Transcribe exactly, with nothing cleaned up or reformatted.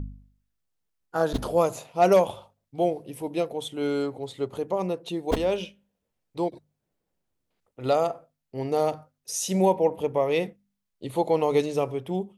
Ah, j'ai trop hâte. Alors, bon, il faut bien qu'on se le, qu'on se le prépare, notre petit voyage. Donc là, on a six mois pour le préparer. Il faut qu'on organise un peu tout.